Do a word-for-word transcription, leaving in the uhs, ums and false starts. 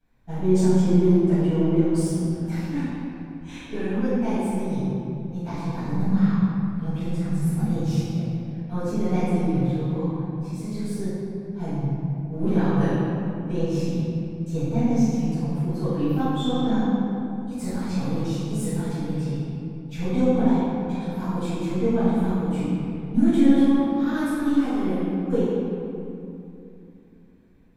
百倍上线，但感觉我没有死。有人问戴资颖，你大学考得那么好，你又平常是怎么练习的？我记得戴资颖有说过，其实就是很无聊的练习，简单的事情重复做。比方说呢，一直发球练习，一直发球练习，球丢过来就发过去，球丢过来就发过去。你会觉得说，啊，这么厉害的人会